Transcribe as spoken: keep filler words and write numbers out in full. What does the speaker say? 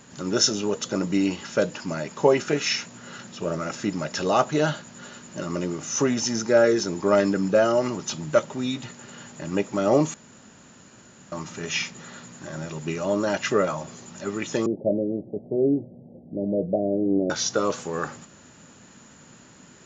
And this is what's going to be fed to my koi fish. That's what I'm going to feed my tilapia. And I'm going to freeze these guys and grind them down with some duckweed and make my own fish. And it'll be all natural. Everything coming for free. No more buying stuff or